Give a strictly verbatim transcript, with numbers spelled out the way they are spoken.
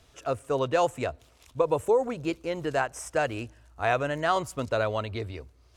of Philadelphia. But before we get into that study, I have an announcement that I want to give you.